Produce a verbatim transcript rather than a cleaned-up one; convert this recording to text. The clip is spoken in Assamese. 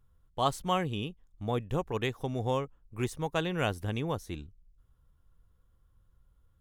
পাচমাৰহি মধ্য প্ৰদেশসমূহৰ গ্ৰীষ্মকালীন ৰাজধানীও আছিল।